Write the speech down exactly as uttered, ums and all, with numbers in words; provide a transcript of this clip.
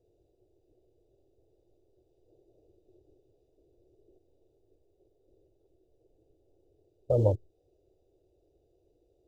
Tamam.